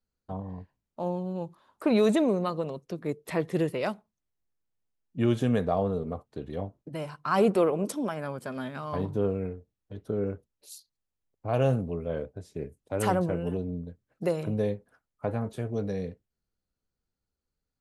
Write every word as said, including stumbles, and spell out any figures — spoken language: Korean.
아, 어, 그럼 요즘 음악은 어떻게 잘 들으세요? 요즘에 나오는 음악들이요. 네, 아이돌 엄청 많이 나오잖아요. 아이돌, 아이돌, 잘은 몰라요, 사실. 잘은 잘은 잘 몰라요. 모르는데. 네. 근데 가장 최근에